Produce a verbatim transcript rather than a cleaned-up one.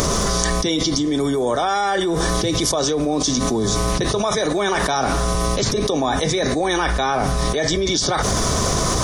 tem que diminuir o horário, tem que fazer um monte de coisa. Tem que tomar vergonha na cara. É isso que tem que tomar, é vergonha na cara, é administrar.